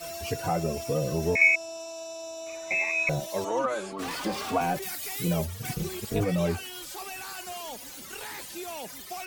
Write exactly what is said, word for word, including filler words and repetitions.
Chicago for Aurora. Uh, Aurora is just flat, you know, Illinois.